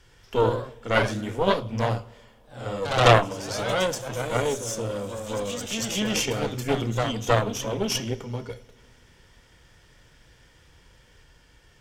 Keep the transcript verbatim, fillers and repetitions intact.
то ради него одна дама зазирает, спускается в чистилище, а две другие дамы-шалуши ей помогают.